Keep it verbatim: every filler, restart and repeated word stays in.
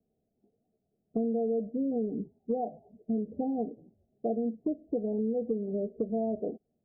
And there were dreams, threats, and plans that insisted on living their survival.